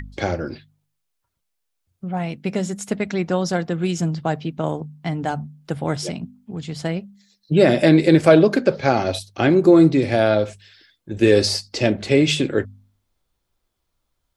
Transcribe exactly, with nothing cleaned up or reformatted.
pattern. Right, because it's typically those are the reasons why people end up divorcing, yeah. Would you say? Yeah, and, and if I look at the past, I'm going to have this temptation or